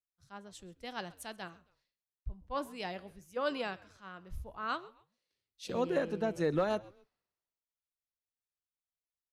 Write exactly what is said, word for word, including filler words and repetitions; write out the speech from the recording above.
חזה שהוא יותר על הצד הפומפוזי, האירוויזיוניה, ככה מפואר. שעוד, אתה יודעת, זה לא היה...